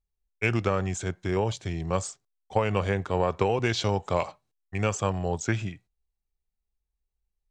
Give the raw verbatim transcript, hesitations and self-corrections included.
エルダーに設定をしています。声の変化はどうでしょうか？皆さんもぜひ